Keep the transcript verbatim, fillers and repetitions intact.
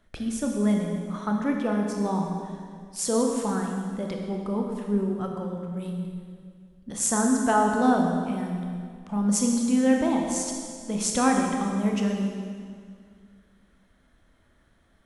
piece of linen a hundred yards long, so fine that it will go through a gold ring. The sons bowed low, and, promising to do their best, they started on their journey.